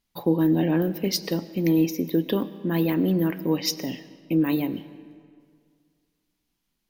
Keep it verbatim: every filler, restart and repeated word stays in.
Jugando al baloncesto en el instituto Miami Northwestern en Miami.